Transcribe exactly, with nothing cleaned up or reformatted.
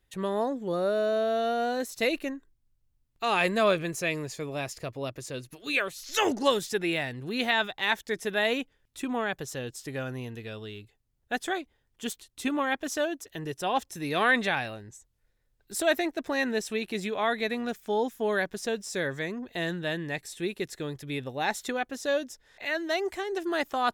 Jamal was taken. Oh, I know I've been saying this for the last couple episodes, but we are so close to the end. We have, after today, two more episodes to go in the Indigo League. That's right, just two more episodes, and it's off to the Orange Islands. So I think the plan this week is you are getting the full four episodes serving, and then next week it's going to be the last two episodes, and then kind of my thoughts